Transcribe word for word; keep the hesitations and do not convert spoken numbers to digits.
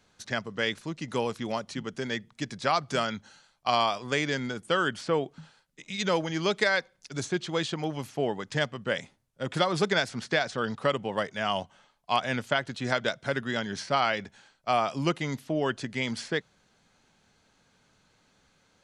Tampa Bay, fluky goal if you want to, but then they get the job done uh, late in the third. So, you know, when you look at the situation moving forward with Tampa Bay, because I was looking at some stats that are incredible right now, uh, and the fact that you have that pedigree on your side, uh, looking forward to game six.